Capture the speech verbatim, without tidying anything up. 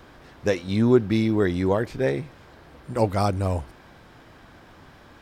that you would be where you are today? Oh, God, no.